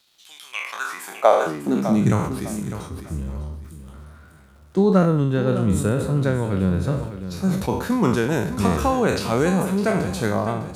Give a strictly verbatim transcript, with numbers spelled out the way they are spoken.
그런 분위기라고 볼 수 있습니다. 또 다른 문제가 좀 있어요? 상장과 관련해서? 사실 더 큰 문제는 카카오의 자회사 상장 자체가